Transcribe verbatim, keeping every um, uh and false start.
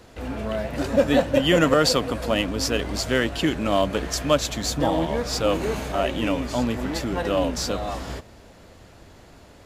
Right. the, the universal complaint was that it was very cute and all, but it's much too small. So, uh, you know, only for two adults. So.